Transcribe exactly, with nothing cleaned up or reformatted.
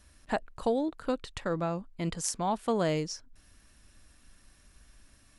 Cut cold cooked turbot into small fillets.